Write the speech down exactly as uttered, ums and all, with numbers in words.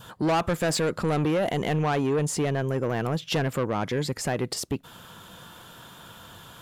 Law professor at Columbia and N Y U and C N N legal analyst Jennifer Rogers, excited to speak.